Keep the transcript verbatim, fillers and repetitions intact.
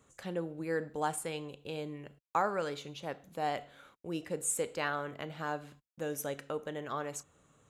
kind of weird blessing in our relationship that we could sit down and have those like open and honest